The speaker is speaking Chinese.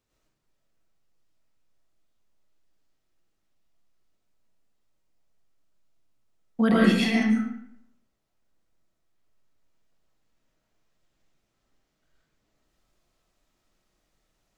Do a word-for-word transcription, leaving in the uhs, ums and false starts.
我的天呐，